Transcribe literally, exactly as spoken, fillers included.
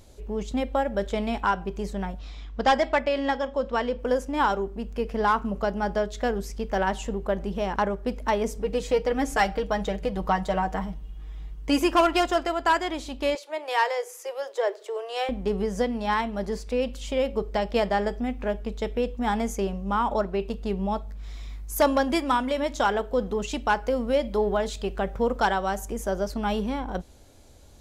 पूछने पर बच्चे ने आप बीती सुनाई। बता दें, पटेल नगर कोतवाली पुलिस ने आरोपित के खिलाफ मुकदमा दर्ज कर उसकी तलाश शुरू कर दी है। आरोपित आईएसबीटी क्षेत्र में साइकिल पंचर की दुकान चलाता है। तीसरी खबर के चलते बता दें, ऋषिकेश में न्यायालय सिविल जज जूनियर डिवीजन न्याय मजिस्ट्रेट श्री गुप्ता की अदालत में ट्रक की चपेट में आने से मां और बेटी की मौत संबंधित मामले में चालक को दोषी पाते हुए दो वर्ष के कठोर कारावास की सजा सुनाई है। अब